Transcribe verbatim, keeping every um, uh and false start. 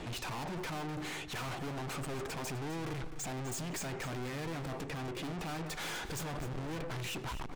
nicht haben kann. Ja, jemand verfolgt quasi nur seine Musik, seine Karriere und hatte keine Kindheit. Das war bei mir eigentlich überhaupt